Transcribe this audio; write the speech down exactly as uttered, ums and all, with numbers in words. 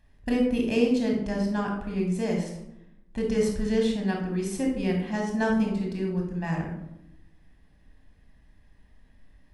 But if the agent does not pre-exist, the disposition of the recipient has nothing to do with the matter.